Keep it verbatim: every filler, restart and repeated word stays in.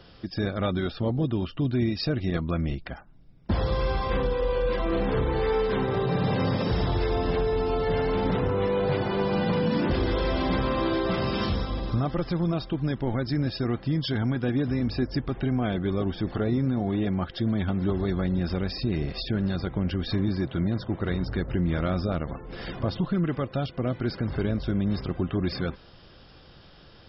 І це Радіо Свобода, у студії Сергія Бламейка. На працягу наступнай паўгадзіны сярод іншага мы даведаемся, ці падтрымае Беларусь Украіну ў яе магчымай гандлёвай вайне за Расіяй. Сёння закончыўся візіт у Менск украінская прэм'ера Азарова. Паслухаем рэпартаж пра прэс-канферэнцыю міністра культуры свят.